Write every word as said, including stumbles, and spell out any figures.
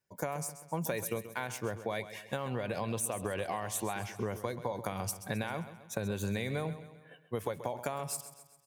podcast, on Facebook, Ash Riffwake, and on Reddit on the subreddit r slash Riffwake Podcast. And now, send us an email, riffwakepodcast